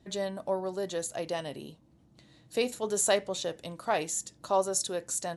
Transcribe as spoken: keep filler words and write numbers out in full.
origin or religious identity. Faithful discipleship in Christ calls us to extend